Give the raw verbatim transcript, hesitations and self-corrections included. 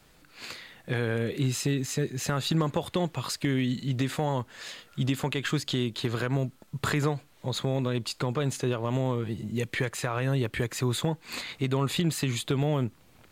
Euh, et c'est, c'est, c'est un film important parce qu'il il défend, il défend quelque chose qui est, qui est vraiment présent en ce moment dans les petites campagnes, c'est-à-dire vraiment il n'y a plus accès à rien, il n'y a plus accès aux soins. Et dans le film, c'est justement